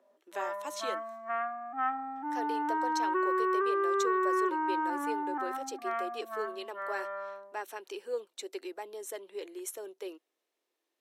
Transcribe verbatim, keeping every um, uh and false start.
và phát triển. Khẳng định tầm quan trọng của kinh tế biển nói chung và du lịch biển nói riêng đối với phát triển kinh tế địa phương những năm qua, bà Phạm Thị Hương, Chủ tịch Ủy ban Nhân dân huyện Lý Sơn, tỉnh